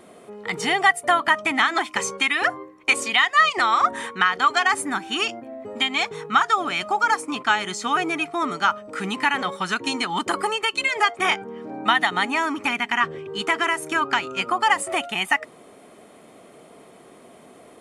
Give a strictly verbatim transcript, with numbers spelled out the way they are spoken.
じゅうがつとおかって何の日か知ってる？え、知らないの？窓ガラスの日でね、窓をエコガラスに変える省エネリフォームが国からの補助金でお得にできるんだって。まだ間に合うみたいだから、板ガラス協会エコガラスで検索。